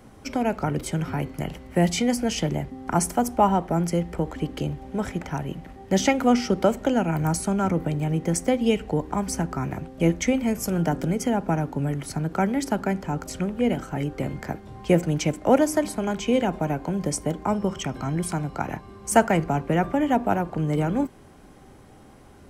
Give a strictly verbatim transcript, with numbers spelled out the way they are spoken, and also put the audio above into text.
շնորհակալություն հայտնել։ Վերջինս նշել է. Աստված պահապան ձեր փոքրիկին, Մխիթարին։ Նշենք, որ շուտով կլրանա Սոնա Ռուբենյանի դստեր երկու ամսականը։ Երգչուհին հենց ծննդատնից հրապարակում էր լուսանկարներ, սակայն թաքցնում երեխայի դեմքը։ Եվ մինչև օրս էլ Սոնան չի հրապարակում դստեր ամբողջական լուսանկարը, սակայն պարբերաբար հրապարակումներ անում